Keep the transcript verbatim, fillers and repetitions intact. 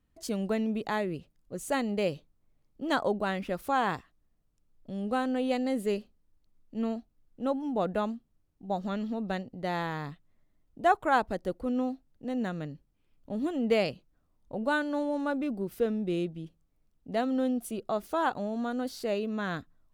Chingwan bi awe. Osande na oguanhwefo a ngwan no ye ne ze no no mbodom bo hon ho ban daa. Da kra pataku no ne nam. Ohun de oguan no nwoma bi gu fam beebi. Dam no nti ofa nwoma no hyei ma